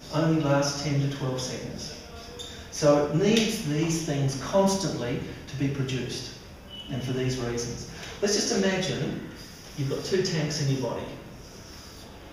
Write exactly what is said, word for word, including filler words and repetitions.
only lasts ten to twelve seconds. So it needs these things constantly to be produced, and for these reasons. Let's just imagine you've got two tanks in your body.